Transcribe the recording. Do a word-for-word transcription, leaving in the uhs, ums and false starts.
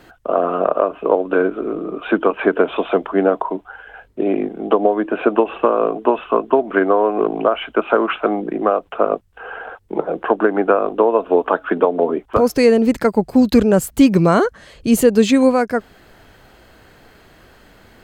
a, a ovdje situacija je sasvim по-инаку. И домовите се доста, доста добри, но нашите се уште имаат проблеми да, да одат во такви домови. Постои еден вид како културна стигма и се доживува како